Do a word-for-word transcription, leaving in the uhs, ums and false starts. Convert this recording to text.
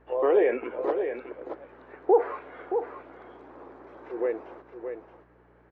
Brilliant, brilliant. Woo, woo. We win, we win.